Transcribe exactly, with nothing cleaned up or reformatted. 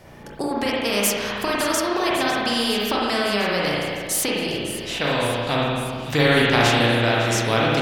Ube is, for those who might not be familiar with it, singing. Sure, I'm very passionate about this one.